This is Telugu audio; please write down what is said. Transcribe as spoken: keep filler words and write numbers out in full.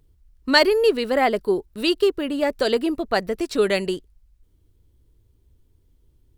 మరిన్ని వివరాలకు వికీపీడియా తొలగింపు పద్ధతి చూడండి.